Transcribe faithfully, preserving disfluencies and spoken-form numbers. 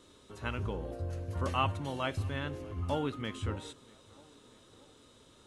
ten of gold. For optimal lifespan, always make sure to